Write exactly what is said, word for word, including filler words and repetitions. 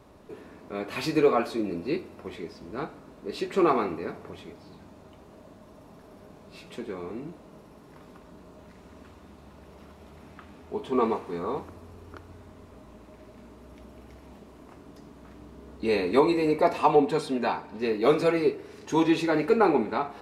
어, 다시 들어갈 수 있는지 보시겠습니다. 네, 십 초 남았는데요. 보시겠어요. 십 초 전. 오 초 남았고요. 예, 영이 되니까 다 멈췄습니다. 이제 연설이 주어질 시간이 끝난 겁니다.